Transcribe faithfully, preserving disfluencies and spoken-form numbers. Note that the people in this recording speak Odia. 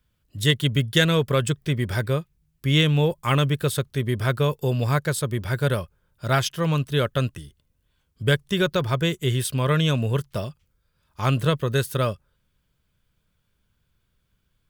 ଯେ କି ବିଜ୍ଞାନ ଓ ପ୍ରଯୁକ୍ତି ବିଭାଗ, ପିଏମ୍ଓ, ଆଣବିକ ଶକ୍ତି ବିଭାଗ ଓ ମହାକାଶ ବିଭାଗର ରାଷ୍ଟ୍ରମନ୍ତ୍ରୀ ଅଟନ୍ତି, ବ୍ୟକ୍ତିଗତ ଭାବେ ଏହି ସ୍ମରଣୀୟ ମୁହୂର୍ତ୍ତ ଆନ୍ଧ୍ରପ୍ରଦେଶର